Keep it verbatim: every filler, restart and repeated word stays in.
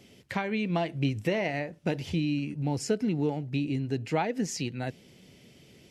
Kyrie might be there, but he most certainly won't be in the driver's seat. And I